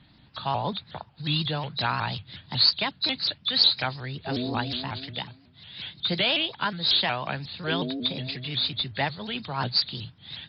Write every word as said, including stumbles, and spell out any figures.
called We Don't Die, A Skeptic's Discovery of Life After Death. Today on the show, I'm thrilled to introduce you to Beverly Brodsky,